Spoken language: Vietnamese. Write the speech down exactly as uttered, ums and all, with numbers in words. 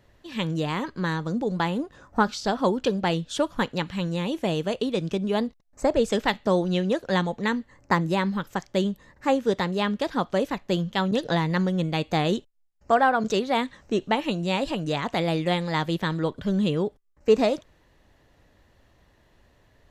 hàng giả mà vẫn buôn bán hoặc sở hữu trưng bày xuất hoặc nhập hàng nhái về với ý định kinh doanh sẽ bị xử phạt tù nhiều nhất là một năm, tạm giam hoặc phạt tiền, hay vừa tạm giam kết hợp với phạt tiền cao nhất là năm mươi nghìn Đài tệ. Bộ Lao động chỉ ra việc bán hàng nhái, hàng giả tại Đài Loan là vi phạm luật thương hiệu. Vì thế,